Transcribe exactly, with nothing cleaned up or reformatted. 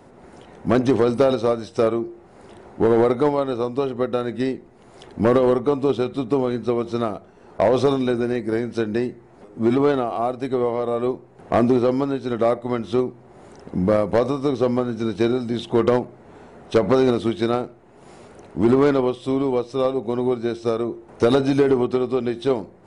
మంచి ఫలితాలు సాధిస్తారు. ఒక వర్గం వారిని సంతోషపెట్టడానికి మరో వర్గంతో శత్రుత్వం వహించవలసిన అవసరం లేదని గ్రహించండి. విలువైన ఆర్థిక వ్యవహారాలు, అందుకు సంబంధించిన డాక్యుమెంట్స్, భద్రతకు సంబంధించిన చర్యలు తీసుకోవడం చెప్పదగిన సూచన. విలువైన వస్తువులు, వస్త్రాలు కొనుగోలు చేస్తారు. తెల్ల జిల్లేడు ఒత్తులతో నిత్యం